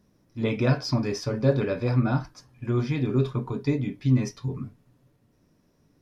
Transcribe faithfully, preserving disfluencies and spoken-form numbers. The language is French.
Les gardes sont des soldats de la Wehrmacht logés de l'autre côté du Peenestrom.